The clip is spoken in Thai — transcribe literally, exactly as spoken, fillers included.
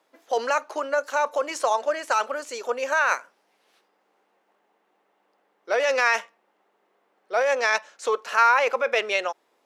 ผมรักคุณนะครับคนที่สองคนที่สามคนที่สี่คนที่ห้าแล้วยังไงแล้วยังไงสุดท้ายเขาไปเป็นเมียน้อย